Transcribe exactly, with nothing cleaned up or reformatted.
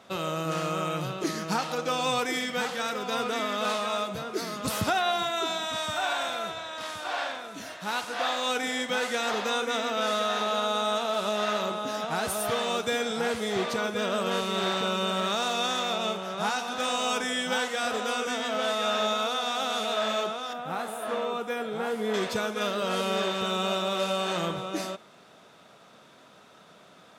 حق داری به گردنم حق داری به گردنم از تو دل نمی کنم حق داری به گردنم از تو دل نمی کنم